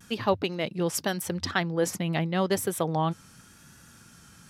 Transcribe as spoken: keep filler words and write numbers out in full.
hoping that you'll spend some time listening. I know this is a long